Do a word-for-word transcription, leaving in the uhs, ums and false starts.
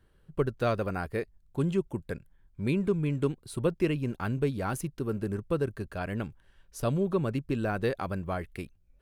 பொருட்படுத்தாதவனாக குஞ்சுக்குட்டன் மீண்டும் மீண்டும் சுபத்திரையின் அன்பை யாசித்து வந்து நிற்பதற்குக் காரணம் சமூக மதிப்பில்லாத அவன் வாழ்க்கை.